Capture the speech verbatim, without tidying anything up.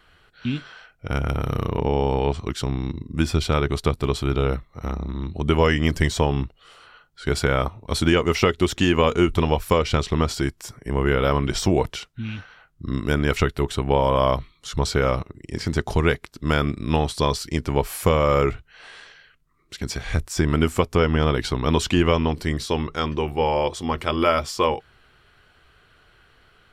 Mm. Uh, och liksom visa kärlek och stötta och så vidare. Um, och det var ingenting som, ska jag säga, alltså det, jag, jag försökte att skriva utan att vara för känslomässigt involverad, även om det är svårt. Mm. Men jag försökte också vara, ska man säga, jag ska inte säga korrekt, men någonstans inte vara för, jag ska inte säga hetsig, men du fattar vad jag menar liksom. Ändå skriva någonting som ändå var, som man kan läsa och